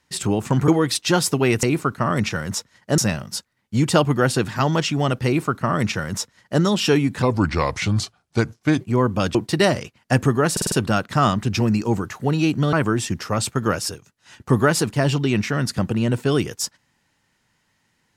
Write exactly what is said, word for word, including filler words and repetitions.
tool from Progressive works just the way it's made for car insurance and sounds. You tell Progressive how much you want to pay for car insurance, and they'll show you coverage options that fit your budget. Today at Progressive dot com to join the over twenty-eight million drivers who trust Progressive. Progressive Casualty Insurance Company and Affiliates.